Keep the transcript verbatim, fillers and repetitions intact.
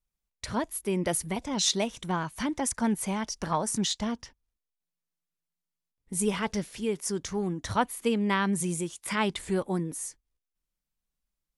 Trotzdem das Wetter schlecht war, fand das Konzert draußen statt. Sie hatte viel zu tun, trotzdem nahm sie sich Zeit für uns.